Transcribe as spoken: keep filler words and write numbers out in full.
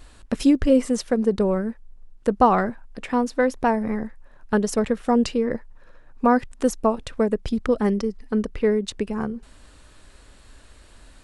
A few paces from the door, the bar, a transverse barrier, and a sort of frontier, marked the spot where the people ended and the peerage began.